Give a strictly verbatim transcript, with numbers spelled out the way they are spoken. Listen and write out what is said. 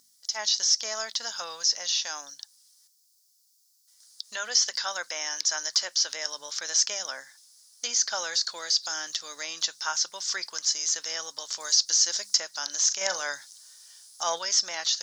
Attach the scaler to the hose as shown. Notice the color bands on the tips available for the scaler. These colors correspond to a range of possible frequencies available for a specific tip on the scaler. Always match the